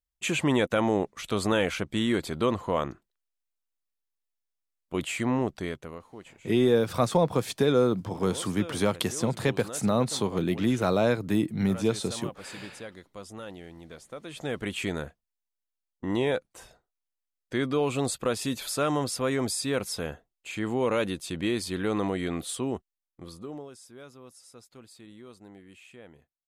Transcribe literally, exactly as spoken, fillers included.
Учишь меня тому, что знаешь о пиоте, Дон Хуан? Et François en profitait là, pour soulever plusieurs questions très pertinentes sur l'Église à l'ère des médias sociaux. Нет, ты должен спросить в самом своем сердце, чего ради тебе, зеленому юнцу, вздумалось связываться со столь серьезными вещами.